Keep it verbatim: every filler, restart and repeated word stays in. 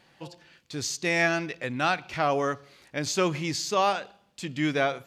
to stand and not cower. And so he sought to do that